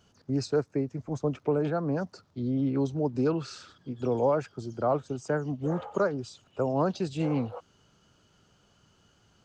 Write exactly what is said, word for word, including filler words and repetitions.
Isso é feito em função de planejamento e os modelos hidrológicos, hidráulicos, eles servem muito para isso. Então, antes de